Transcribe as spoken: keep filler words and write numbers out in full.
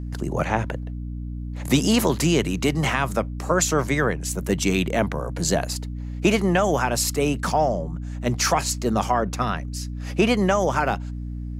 exactly what happened. The evil deity didn't have the perseverance that the Jade Emperor possessed. He didn't know how to stay calm and trust in the hard times. He didn't know how to